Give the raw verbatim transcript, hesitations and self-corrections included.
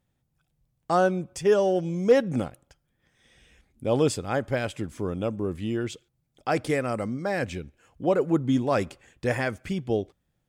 until midnight. Now listen, I pastored for a number of years. I cannot imagine what it would be like to have people